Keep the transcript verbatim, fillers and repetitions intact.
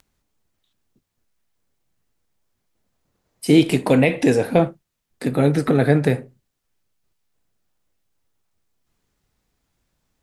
Sí, que conectes, ajá. Que conectes con la gente.